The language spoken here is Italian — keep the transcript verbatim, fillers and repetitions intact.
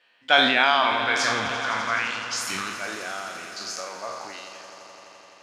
Italiano, vabbè, siamo un po' campanisti, noi italiani, su sta roba qui.